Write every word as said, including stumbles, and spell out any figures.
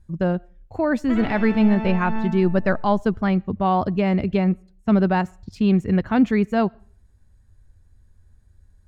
the courses and everything that they have to do, but they're also playing football again against some of the best teams in the country. So